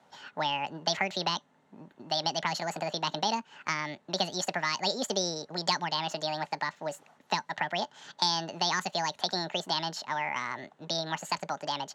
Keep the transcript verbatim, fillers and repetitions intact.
where they've heard feedback. They admit they probably should have listened to the feedback in beta, um, because it used to provide, like, it used to be, we dealt more damage, so dealing with the buff was felt appropriate, and they also feel like taking increased damage, or um, being more susceptible to damage,